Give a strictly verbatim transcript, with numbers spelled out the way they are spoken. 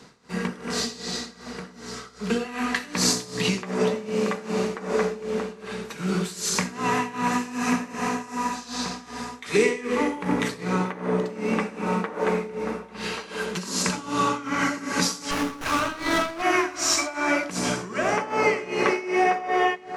Blackest beauty through skies clear and cloudy. The stars, colorless lights, radiate.